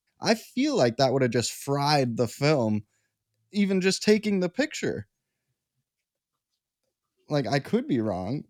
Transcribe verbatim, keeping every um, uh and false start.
I feel like that would have just fried the film, even just taking the picture. Like, I could be wrong,